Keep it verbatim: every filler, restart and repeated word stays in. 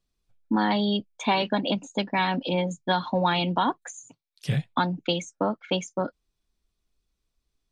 My tag on Instagram is the Hawaiian Box. Okay. On Facebook, Facebook